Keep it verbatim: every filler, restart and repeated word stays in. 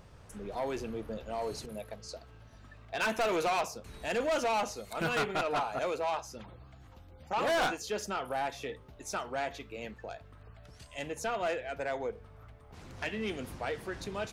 We always in movement and always doing that kind of stuff. And I thought it was awesome. And it was awesome. I'm not even gonna lie. That was awesome. Problem yeah. is it's just not Ratchet. It's not Ratchet gameplay. And it's not like that I would... I didn't even fight for it too much